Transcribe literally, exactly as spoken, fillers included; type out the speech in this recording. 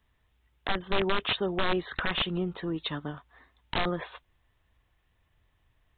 As they watched the waves crashing into each other, Alice